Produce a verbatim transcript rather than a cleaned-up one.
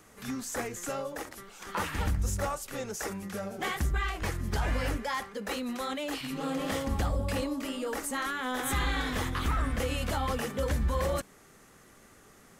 You say so, I have to start spending some dough. That's right, dough ain't got to be money. Money, dough can be your time. time. I heard they call you dough boy.